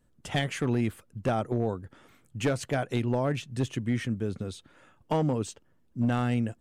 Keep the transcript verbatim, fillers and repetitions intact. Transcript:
tax relief dot org just got a large distribution business, almost nine